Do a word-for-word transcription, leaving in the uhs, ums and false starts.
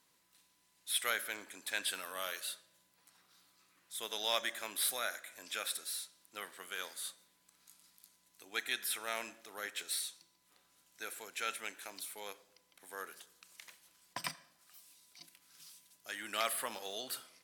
strife and contention arise. So the law becomes slack, and justice never prevails. The wicked surround the righteous. Therefore judgment comes forth perverted. Are you not from old,